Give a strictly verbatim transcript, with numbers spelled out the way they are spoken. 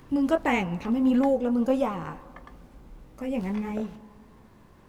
มึงก็แต่งทำให้มีลูกแล้วมึงก็หย่าก็อย่างนั้นไง